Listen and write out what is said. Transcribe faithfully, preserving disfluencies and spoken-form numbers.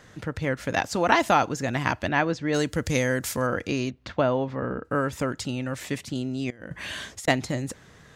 prepared for that. So what I thought was going to happen, I was really prepared for a twelve or, or thirteen or fifteen year sentence.